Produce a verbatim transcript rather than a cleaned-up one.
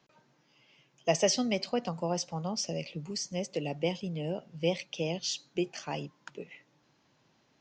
La station de métro est en correspondance avec le Busnetz de la Berliner Verkehrsbetriebe.